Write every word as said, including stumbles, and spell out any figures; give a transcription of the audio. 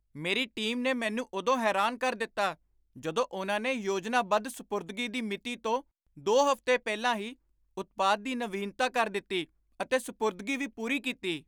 ਮੇਰੀ ਟੀਮ ਨੇ ਮੈਨੂੰ ਉਦੋਂ ਹੈਰਾਨ ਕਰ ਦਿੱਤਾ ਜਦੋਂ ਉਨ੍ਹਾਂ ਨੇ ਯੋਜਨਾਬੱਧ ਸਪੁਰਦਗੀ ਦੀ ਮਿਤੀ ਤੋਂ ਦੋ ਹਫ਼ਤੇ ਪਹਿਲਾਂ ਹੀ ਉਤਪਾਦ ਦੀ ਨਵੀਨਤਾ ਕਰ ਦਿੱਤੀ ਅਤੇ ਸਪੁਰਦਗੀ ਵੀ ਪੂਰੀ ਕੀਤੀ।